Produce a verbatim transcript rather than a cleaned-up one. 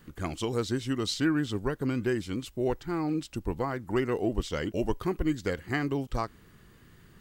The council has issued a series of recommendations for towns to provide greater oversight over companies that handle toxic